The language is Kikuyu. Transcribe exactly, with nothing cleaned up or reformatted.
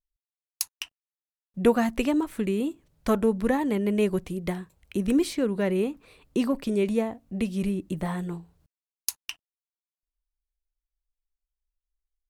Ndũgatige maburi tondũ mbura nene nĩ gũtinda. Ithimi cia ũrugarĩ igũkinyĩria digrii ithano.